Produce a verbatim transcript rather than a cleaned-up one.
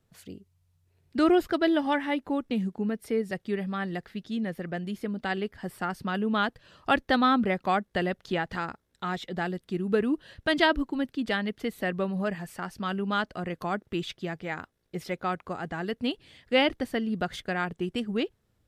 Free. दो रोज़ कबल Lahore high court ने हुकूमत से ज़की रहमान लखवी की नज़रबंदी से मुतालिक हसास मालूमात और तमाम रिकॉर्ड तलब किया था। आज अदालत के रूबरू पंजाब हुकूमत की जानिब से सरबमोहर हसास मालूमात और रिकॉर्ड पेश किया गया। इस रिकॉर्ड को अदालत ने गैर तसल्ली बख्श करार देते हुए